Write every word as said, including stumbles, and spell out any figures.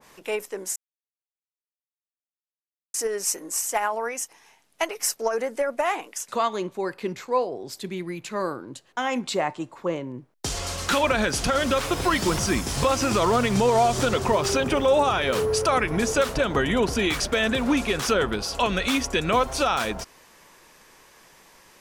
gave them and salaries and exploded their banks, calling for controls to be returned. I'm Jackie Quinn. COTA has turned up the frequency. Buses are running more often across Central Ohio. Starting this September, you'll see expanded weekend service on the east and north sides.